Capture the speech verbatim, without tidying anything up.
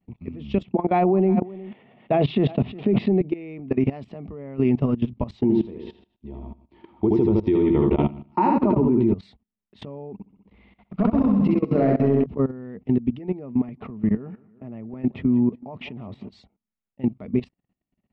If it's just one guy winning, that's just a fix in the game that he has temporarily until it just busts in his face. Yeah. What's the best deal you've ever done? I have a couple of good deals. So, a couple of deals that I did were in the beginning of my career, and I went to auction houses. And by basically